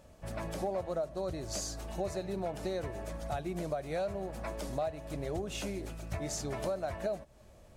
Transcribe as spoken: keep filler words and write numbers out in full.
Colaboradores Roseli Monteiro, Aline Mariano, Mari Kineuchi e Silvana Campos.